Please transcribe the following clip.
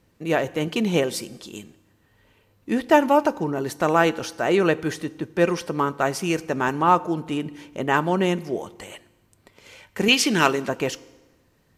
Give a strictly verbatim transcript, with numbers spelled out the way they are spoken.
ja etenkin Helsinkiin. Yhtään valtakunnallista laitosta ei ole pystytty perustamaan tai siirtämään maakuntiin enää moneen vuoteen. Kriisinhallintakeskus